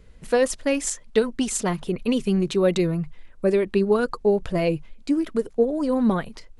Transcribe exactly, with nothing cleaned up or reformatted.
First place, don't be slack in anything that you are doing, whether it be work or play. Do it with all your might.